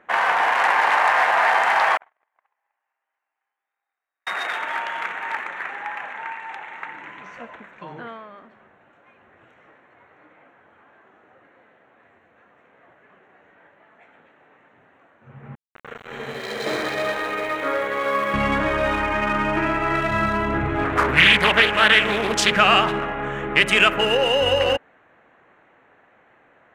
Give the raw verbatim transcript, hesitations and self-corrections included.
시작했어. 어. Dove il mare luccica e tira fuori